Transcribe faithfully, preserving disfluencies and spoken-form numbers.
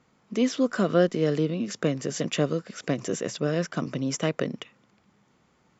this will cover their living expenses and travel expenses as well as company stipend